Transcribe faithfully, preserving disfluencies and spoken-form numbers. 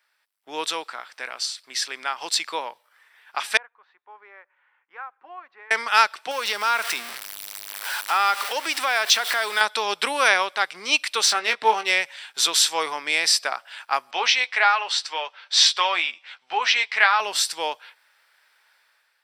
V úvodzovkách teraz myslím na hocikoho. A Ferko si povie, ja pôjdem, ak pôjde Martin. A ak obidvaja čakajú na toho druhého, tak nikto sa nepohne zo svojho miesta. A Božie kráľovstvo stojí. Božie kráľovstvo